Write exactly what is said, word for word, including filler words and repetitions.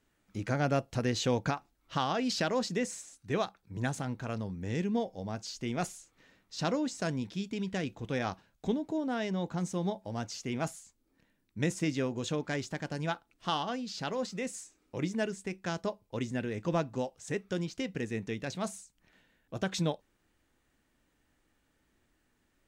いかがだったでしょうか。はい、社労士です。では皆さんからのメールもお待ちしています。社労士さんに聞いてみたいことやこのコーナーへの感想もお待ちしています。メッセージをご紹介した方にははい、社労士ですオリジナルステッカーとオリジナルエコバッグをセットにしてプレゼントいたします。私の